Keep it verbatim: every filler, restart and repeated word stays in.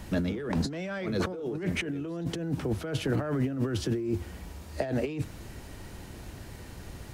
and the hearings. May I quote Richard Lewontin, professor at Harvard University, an eighth